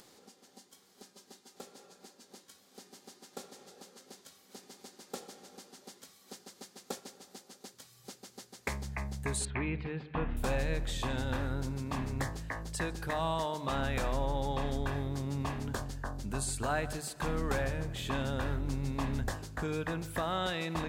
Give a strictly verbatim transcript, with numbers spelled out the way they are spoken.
The sweetest perfection to call my own. The slightest correction couldn't finally